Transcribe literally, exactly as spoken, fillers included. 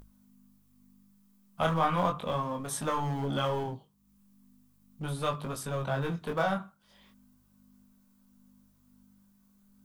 أربع نقط اه، بس لو لو بالظبط، بس لو تعادلت بقى.